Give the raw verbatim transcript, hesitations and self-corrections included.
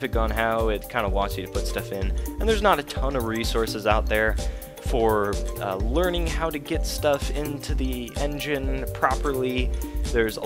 on how it kind of wants you to put stuff in, and there's not a ton of resources out there for uh, learning how to get stuff into the engine properly. There's a